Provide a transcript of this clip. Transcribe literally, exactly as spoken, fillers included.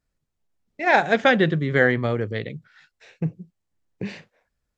Yeah, I find it to be very motivating.